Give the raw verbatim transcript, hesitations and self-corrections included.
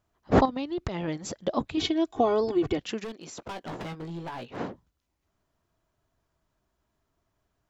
For many parents, the occasional quarrel with their children is part of family life.